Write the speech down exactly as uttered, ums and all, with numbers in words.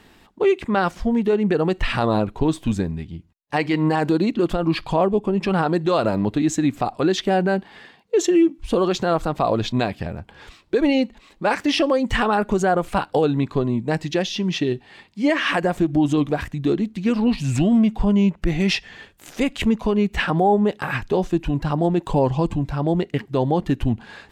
ما یک مفهومی داریم به نام تمرکز تو زندگی. اگه ندارید لطفاً روش کار بکنید، چون همه دارن، منتها یه سری فعالش کردن، یه سری سراغش نرفتن، فعالش نکردن. ببینید وقتی شما این تمرکز رو فعال میکنید نتیجهش چی میشه؟ یه هدف بزرگ وقتی دارید دیگه روش زوم میکنید، بهش فکر میکنید، تمام اهدافتون، تمام کارهاتون، تمام اقداماتتون